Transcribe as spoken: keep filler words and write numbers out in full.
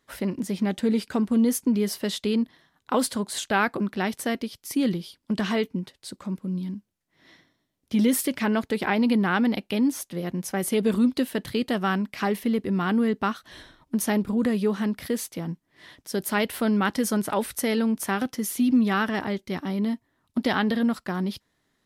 finden sich natürlich Komponisten, die es verstehen, ausdrucksstark und gleichzeitig zierlich, unterhaltend zu komponieren. Die Liste kann noch durch einige Namen ergänzt werden. Zwei sehr berühmte Vertreter waren Carl Philipp Emanuel Bach und sein Bruder Johann Christian. Zur Zeit von Matthesons Aufzählung zarte sieben Jahre alt der eine und der andere noch gar nicht.